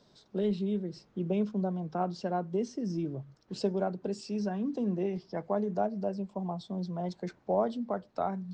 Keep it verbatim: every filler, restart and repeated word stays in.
legíveis e bem fundamentados será decisiva. O segurado precisa entender que a qualidade das informações médicas pode impactar